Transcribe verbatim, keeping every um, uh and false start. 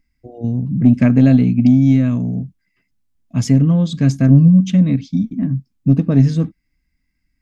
o brincar de la alegría o hacernos gastar mucha energía. ¿No te parece sorprendente?